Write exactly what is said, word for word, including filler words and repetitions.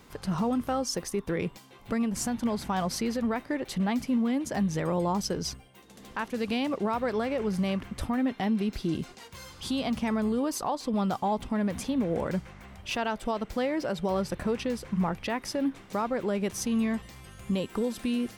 to Hohenfels sixty-three, bringing the Sentinels' final season record to nineteen wins and zero losses. After the game, Robert Leggett was named Tournament M V P. He and Cameron Lewis also won the All-Tournament Team Award. Shout out to all the players as well as the coaches Mark Jackson, Robert Leggett Senior, Nate Goolsby,